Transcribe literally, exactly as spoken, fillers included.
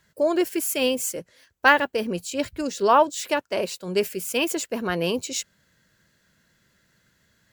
com deficiência, para permitir que os laudos que atestam deficiências permanentes